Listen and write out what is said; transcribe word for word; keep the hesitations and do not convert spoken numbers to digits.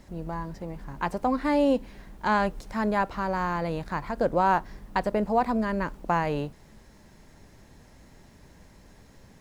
มีบ้างใช่ไหมคะอาจจะต้องให้ทานยาพาราอะไรอย่างเงี้ยค่ะถ้าเกิดว่าอาจจะเป็นเพราะว่าทำงานหนักไป